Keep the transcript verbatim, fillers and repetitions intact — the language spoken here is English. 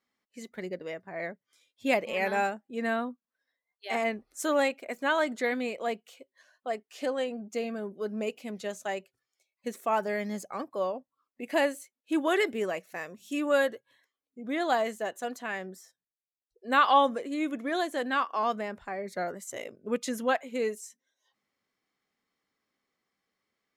he's a pretty good vampire. He had Anna, Anna you know? Yeah. And so, like, it's not like Jeremy, like, like killing Damon would make him just like his father and his uncle, because he wouldn't be like them. He would realize that sometimes not all, but he would realize that not all vampires are the same, which is what his